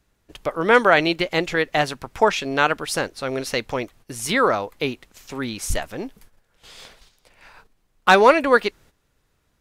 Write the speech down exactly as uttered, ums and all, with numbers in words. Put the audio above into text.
But remember, I need to enter it as a proportion, not a percent. So I'm going to say zero point zero eight three seven. I wanted to work it